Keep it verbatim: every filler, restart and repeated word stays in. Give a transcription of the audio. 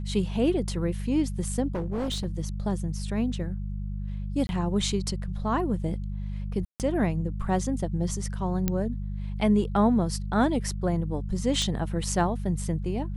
She hated to refuse the simple wish of this pleasant stranger. Yet how was she to comply with it, considering the presence of Missus Collingwood and the almost unexplainable position of herself and Cynthia?